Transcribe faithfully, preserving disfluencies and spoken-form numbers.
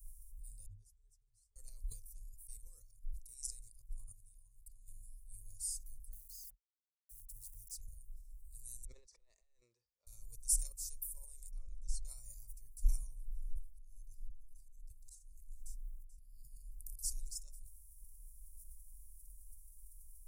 And uh, this one is going to start out with uh, Feora gazing upon the oncoming U S aircrafts headed towards Black Zero. And then the minute's going to end uh, with the scout ship falling out of the sky after Cal Al had ended destroying it. Mm-hmm. Exciting stuff.